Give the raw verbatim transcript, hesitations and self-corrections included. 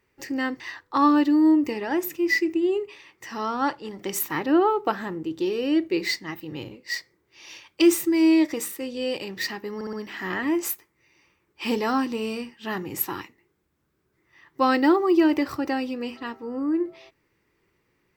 تونم آروم دراز کشیدین تا این قصه رو با هم دیگه بشنویمش. اسم قصه امشبمون هست هلال رمضان. با نام و یاد خدای مهربون.